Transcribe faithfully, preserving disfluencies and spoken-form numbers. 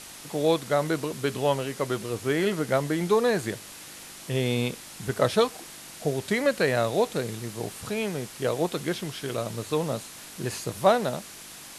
קורות גם בדרום אמריקה בברזיל וגם באינדונזיה. וכאשר קורטים את היערות האלה והופכים את יערות הגשם של האמזונס לסוואנה,